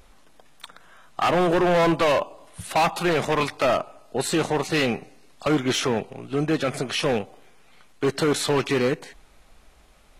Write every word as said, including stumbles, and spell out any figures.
арван гурван онд Фатрын хуралд улсын хурлын хоёр гишүүн Лүндэ Жанцан гишүүн бит хоёр сууж ирээд